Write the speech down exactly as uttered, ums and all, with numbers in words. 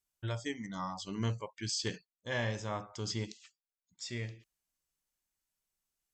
La femmina secondo me è un po' più se... Eh, esatto, sì. Sì.